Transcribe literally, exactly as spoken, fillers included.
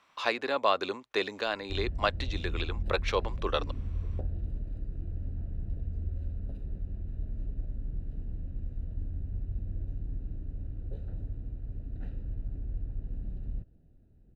ഹൈദരാബാദിലും തെലങ്കാനയിലെ മറ്റ് ജില്ലകളിലും പ്രക്ഷോഭം തുടർന്നു.